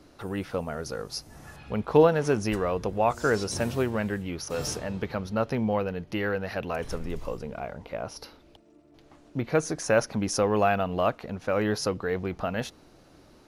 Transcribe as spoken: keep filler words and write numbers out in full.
to refill my reserves. When coolant is at zero, the walker is essentially rendered useless and becomes nothing more than a deer in the headlights of the opposing Ironcast. Because success can be so reliant on luck and failure so gravely punished,